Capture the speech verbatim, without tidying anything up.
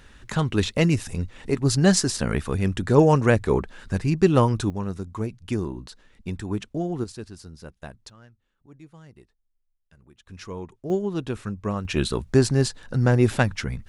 accomplish anything, it was necessary for him to go on record that he belonged to one of the great guilds into which all the citizens at that time were divided, and which controlled all the different branches of business and manufacturing